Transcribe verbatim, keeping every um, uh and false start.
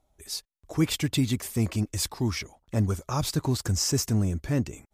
Quick strategic thinking is crucial, and with obstacles consistently impending,